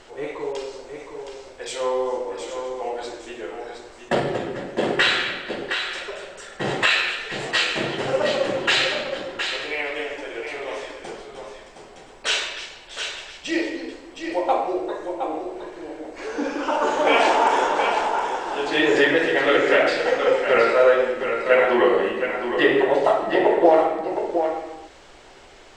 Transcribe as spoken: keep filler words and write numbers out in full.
Echoes, echoes. Eso, eso supongo que es sencillo, ¿no? Es sencillo. Sí, estoy investigando el scratch, pero está de, pero está duro, y duro.